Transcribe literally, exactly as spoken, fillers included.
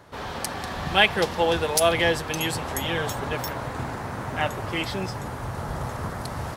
micro pulley that a lot of guys have been using for years for different applications.